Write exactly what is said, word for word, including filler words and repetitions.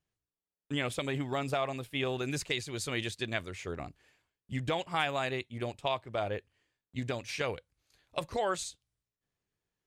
you know, somebody who runs out on the field. In this case, it was somebody who just didn't have their shirt on. You don't highlight it. You don't talk about it. You don't show it. Of course,